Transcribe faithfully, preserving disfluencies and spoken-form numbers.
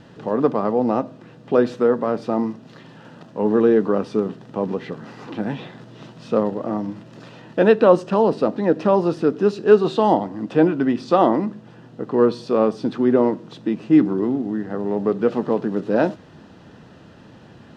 part of the Bible, not placed there by some overly aggressive publisher. Okay, so um, and it does tell us something. It tells us that this is a song intended to be sung. Of course, uh, since we don't speak Hebrew, we have a little bit of difficulty with that.